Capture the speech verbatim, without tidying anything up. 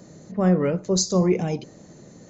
Inquirer for story I D.